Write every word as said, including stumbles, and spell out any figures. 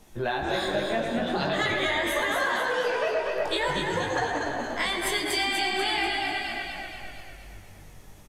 Classic, I guess not. I guess. Yeah. And today